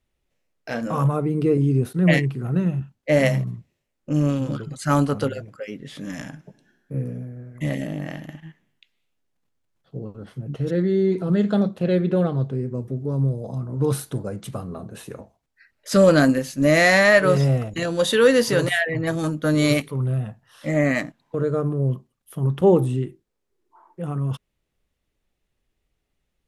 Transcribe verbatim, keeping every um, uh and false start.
あ、あの、マーヴィン・ゲイいいですね、雰囲気がね。ええ、うん、うん、あのサウンドトラッ感じ。クがいいですね。えーええ、そうですね。テレビ、アメリカのテレビドラマといえば僕はもうあのロストが一番なんですよ。そうなんですね。ロスええ、ね、面白いですよね、ロスト、あれね、本当ロスに。トね。ええ、これがもうその当時、あの